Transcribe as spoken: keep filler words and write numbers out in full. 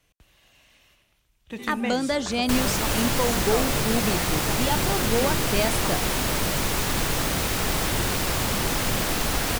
A banda Gênios empolgou o público e aprovou a festa.